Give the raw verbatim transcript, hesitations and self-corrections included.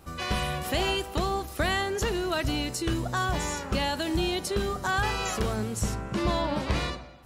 Faithful friends who are dear to us, gather near to us once more.